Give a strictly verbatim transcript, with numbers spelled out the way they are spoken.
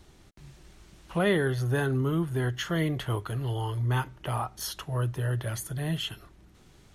Players then move their train token along map dots toward their destination.